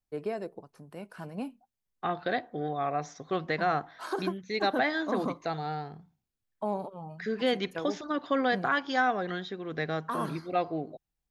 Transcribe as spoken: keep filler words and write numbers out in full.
얘기해야 될 것 같은데, 가능해? 아, 그래? 오, 알았어. 그럼 어, 내가 민지가 빨간색 옷 어, 있잖아. 어, 어. 그게 같이 네 입자고? 퍼스널 컬러의 응. 딱이야. 막 이런 식으로 내가 좀 아, 입으라고.